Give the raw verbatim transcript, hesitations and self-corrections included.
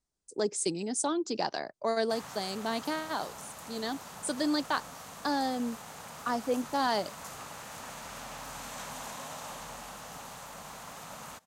like singing a song together or like playing my cows, you know, something like that. Um, I think that